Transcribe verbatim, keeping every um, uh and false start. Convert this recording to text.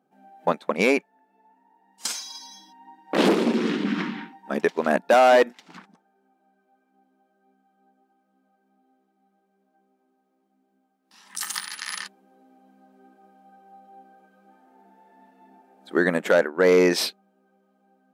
one twenty-eight. My diplomat died. So we're going to try to raise